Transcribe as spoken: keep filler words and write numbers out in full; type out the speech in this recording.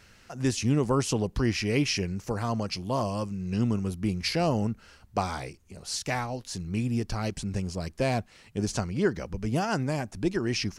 this universal appreciation for how much love Newman was being shown by, you know, scouts and media types and things like that, you know, this time a year ago. But beyond that, the bigger issue